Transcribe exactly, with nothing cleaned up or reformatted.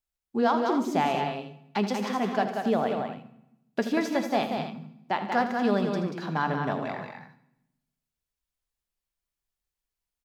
We often say, I just had a gut feeling. But here's the thing, that gut feeling didn't come out of nowhere.